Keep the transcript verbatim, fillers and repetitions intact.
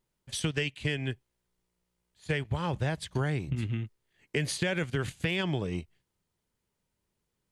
so they can say, wow, that's great. Mm-hmm. Instead of their family